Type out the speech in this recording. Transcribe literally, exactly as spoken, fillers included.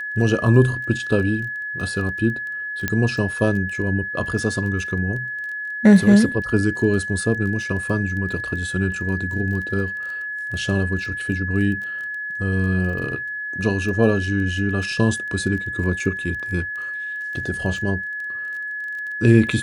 Moi, j'ai un autre petit avis assez rapide. C'est que moi, je suis un fan, tu vois. Moi, après ça, ça n'engage que moi. C'est vrai que c'est Mhm. pas très éco-responsable, mais moi, je suis un fan du moteur traditionnel, tu vois, des gros moteurs, machin, la voiture qui fait du bruit. Euh, genre, je, voilà, j'ai j'ai eu la chance de posséder quelques voitures qui étaient, qui étaient franchement, et qui